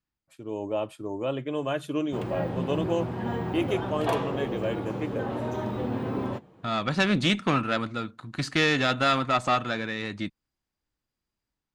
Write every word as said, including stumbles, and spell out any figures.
शुरू होगा, अब शुरू होगा, लेकिन वो मैच शुरू नहीं हो पाया। तो दोनों को एक एक पॉइंट उन्होंने डिवाइड करके कर दिया। हाँ, वैसे अभी जीत कौन रहा है, मतलब किसके ज्यादा मतलब आसार लग रहे हैं जीत?